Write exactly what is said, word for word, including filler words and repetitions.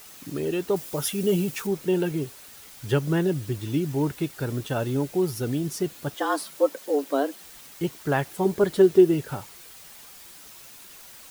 मेरे तो पसीने ही छूटने लगे जब मैंने बिजली बोर्ड के कर्मचारियों को जमीन से पचास फुट ऊपर एक प्लेटफॉर्म पर चलते देखा।